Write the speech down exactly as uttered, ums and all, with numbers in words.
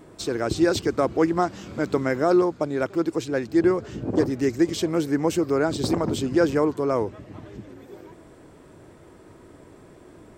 Της εργασίας και το απόγευμα με το μεγάλο πανηρακλώτικο συλλαλητήριο για τη διεκδίκηση ενός δημόσιου δωρεάν συστήματος υγείας για όλο το λαό.